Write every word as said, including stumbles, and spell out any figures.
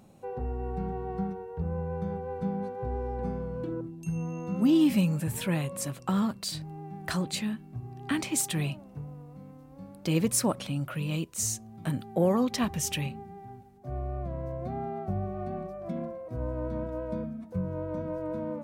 Weaving the threads of art, culture, and history, David Swatling creates an oral tapestry.